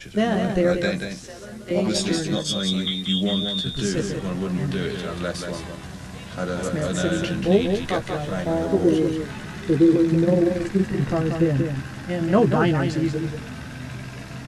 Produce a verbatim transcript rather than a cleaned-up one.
Yeah, there it is. Obviously, it's not something you, you want to do. One wouldn't do it unless one had a, an urgent need to get the plane over. There was no sleeping cars then, and no diners either.